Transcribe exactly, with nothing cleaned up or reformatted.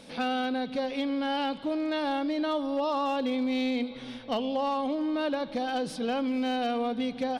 سبحانك إنا كنا من الظالمين اللهم لك أسلمنا وبك